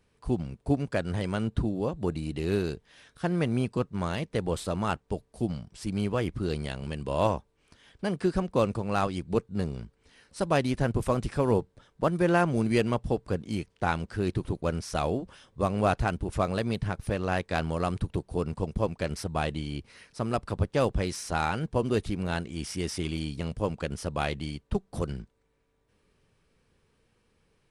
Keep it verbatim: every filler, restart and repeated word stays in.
คุมคุมกันให้มันทั่วบ่ดีเด้อคันแม่นมีกฎหมายแต่บ่สามารถปกคุมสิมีไว้เพื่อหยังแม่นบ่นั่นคือคำกลอนของลาวอีกบทหนึ่งสบายดีท่านผู้ฟังที่เคารพวันเวลาหมุนเวียนมาพบกันอีกตามเคยทุกๆวันเสาร์หวังว่าท่านผู้ฟังและมิตรฮักแฟนรายการหมอลำทุกๆคนคงพร้อมกันสบายดีสำหรับข้าพเจ้าไพศาลพร้อมด้วยทีมงานเอเชียเสรียังพร้อมกันสบายดีทุกคน